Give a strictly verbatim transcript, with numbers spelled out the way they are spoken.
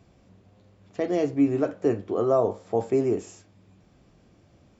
China has been reluctant to allow for failures